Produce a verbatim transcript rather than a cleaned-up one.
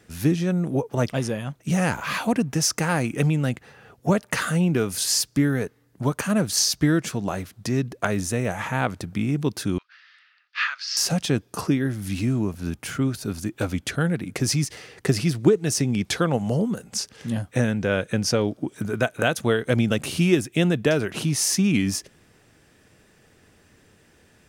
vision? What, like Isaiah? Yeah. How did this guy, I mean, like, what kind of spirit, what kind of spiritual life did Isaiah have to be able to have such a clear view of the truth of the of eternity? Because he's because he's witnessing eternal moments. Yeah. And uh, and so that that's where, I mean, like, he is in the desert. He sees